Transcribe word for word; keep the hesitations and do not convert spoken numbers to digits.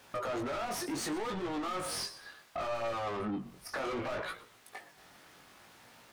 каждый раз. И сегодня у нас, скажем так,